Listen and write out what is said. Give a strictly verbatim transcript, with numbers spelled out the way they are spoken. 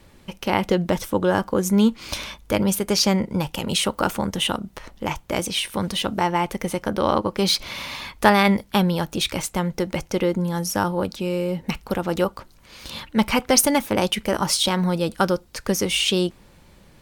kell többet foglalkozni. Természetesen nekem is sokkal fontosabb lett ez, és fontosabbá váltak ezek a dolgok, és talán emiatt is kezdtem többet törődni azzal, hogy mekkora vagyok. Meg hát persze ne felejtsük el azt sem, hogy egy adott közösség